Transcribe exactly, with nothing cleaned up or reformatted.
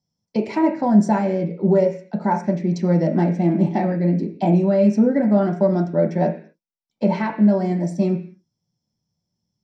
it kind of coincided with a cross-country tour that my family and I were going to do anyway. So we were going to go on a four-month road trip. It happened to land the same